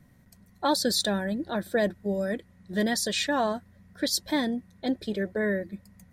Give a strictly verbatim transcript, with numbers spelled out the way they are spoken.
Also starring are Fred Ward, Vanessa Shaw, Chris Penn, and Peter Berg.